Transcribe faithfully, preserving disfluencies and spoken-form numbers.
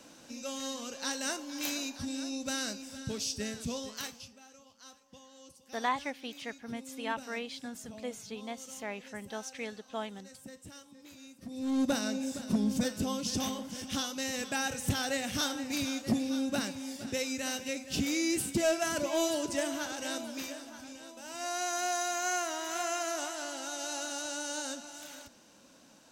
The latter feature permits the operational simplicity necessary for industrial deployment.